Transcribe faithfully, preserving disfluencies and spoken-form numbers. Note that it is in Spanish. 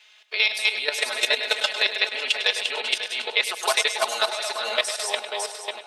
Eh, su vida se mantiene entre ochenta y tres mil y ochenta y cinco mil. Eso fue hace como un mes.